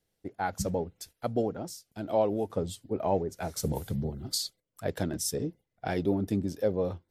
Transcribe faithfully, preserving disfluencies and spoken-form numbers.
they ask about a bonus, and all workers will always ask about a bonus. I cannot say. I don't think it's ever